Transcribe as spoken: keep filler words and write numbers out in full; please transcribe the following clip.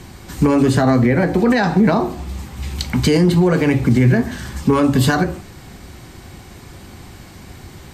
නුවන් තුෂාර වගේ නේද? එතකොට යා කියනවා චේන්ජ් බෝලර් කෙනෙක් විදිහට නුවන් තුෂාර